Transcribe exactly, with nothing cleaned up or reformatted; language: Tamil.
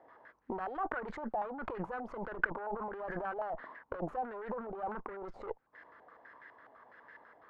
நல்லா படிச்சு டைமுக்கு எக்ஸாம் சென்டருக்கு போக முடியாததால எக்ஸாம் எழுத முடியாம போயிடுச்சு.